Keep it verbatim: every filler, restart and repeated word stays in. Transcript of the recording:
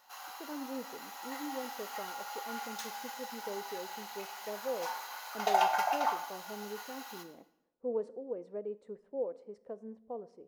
For some reasons, even went so far as to enter into secret negotiations with Davos, and they were supported by Henry Casimir, who was always ready to thwart his cousin's policy.